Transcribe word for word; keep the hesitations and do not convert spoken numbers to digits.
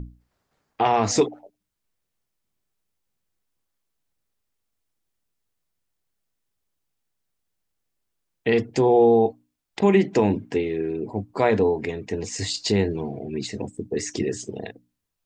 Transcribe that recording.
ああ、そう。えっと、トリトンっていう北海道限定の寿司チェーンのお店がすごい好きですね。